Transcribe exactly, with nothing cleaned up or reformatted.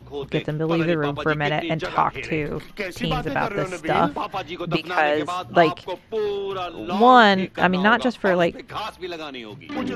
get them to leave the room for a minute and talk to teens about this stuff, because, like, one, I mean, not just for, like,